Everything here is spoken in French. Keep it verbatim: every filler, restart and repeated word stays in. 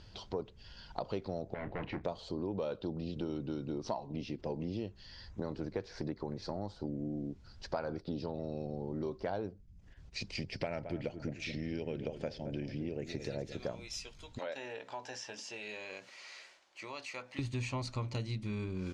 potes. Après, quand, quand, quand tu pars solo, bah, t'es obligé de, de, de, enfin, obligé, pas obligé. Mais en tout cas, tu fais des connaissances ou tu parles avec les gens locaux. Tu, tu, tu parles un peu de leur culture, de leur façon de vivre, et cetera, et cetera. Oui, surtout quand ouais. t'es, quand t'es seul, c'est, euh, tu vois, tu as plus de chances, comme t'as dit, de,